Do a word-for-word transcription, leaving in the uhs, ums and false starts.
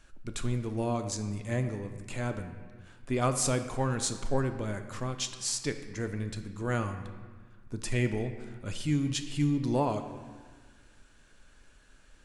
Between the logs in the angle of the cabin, the outside corner supported by a crotched stick driven into the ground, the table, a huge hewed log,